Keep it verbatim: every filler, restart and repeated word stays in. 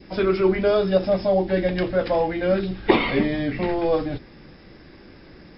C'est le jeu Winners, il y a cinq cents rupies à gagner offerts par Winners. Et il faut...